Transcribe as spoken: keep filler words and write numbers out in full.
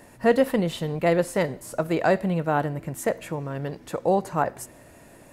Her definition gave a sense of the opening of art in the conceptual moment to all types